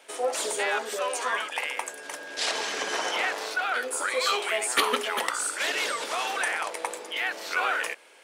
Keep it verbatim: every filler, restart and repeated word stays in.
Forces are under attack. Yes, sir. Insufficient rescue gas. Ready to roll out. Yes, sir.